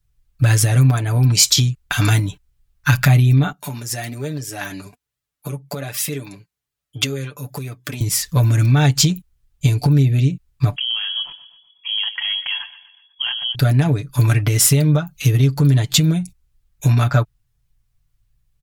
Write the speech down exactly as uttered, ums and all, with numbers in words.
bazaara omwana w'omwishiki Amani. Akariima omuzaani w'emizaano orikukora firimu Joel Okoyo Prince omuri Maachi enkumi ibiri nawe omuri December ebiri ikumi na kimwe omwaka